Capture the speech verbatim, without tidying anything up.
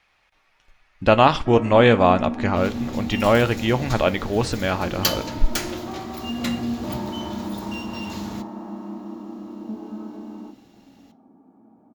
Danach wurden neue Wahlen abgehalten und die neue Regierung hat eine große Mehrheit erhalten.